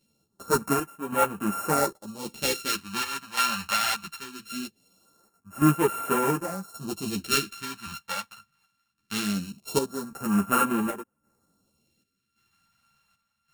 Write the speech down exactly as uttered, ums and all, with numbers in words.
For grace will never be felt, and no place as word when God betrayed you. Jesus showed us, which is a great children's book. And children can hear me